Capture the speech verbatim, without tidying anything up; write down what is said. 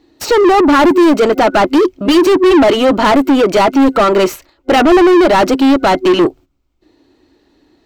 రాష్ట్రంలో Bharatiya Janata party, BJP మరియు భారతీయ జాతీయ కాంగ్రెస్ ప్రబలమైన రాజకీయ పార్టీలు.